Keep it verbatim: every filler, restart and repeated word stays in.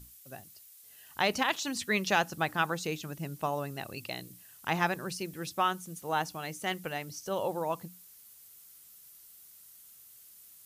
event. I attached some screenshots of my conversation with him following that weekend. I haven't received a response since the last one I sent, but I'm still overall con-